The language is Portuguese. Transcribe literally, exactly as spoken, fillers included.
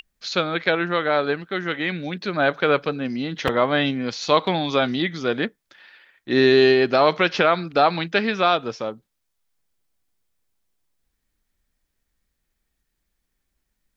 Funcionando, eu quero jogar. Eu lembro que eu joguei muito na época da pandemia, a gente jogava em- só com os amigos ali e dava pra tirar, dar muita risada, sabe?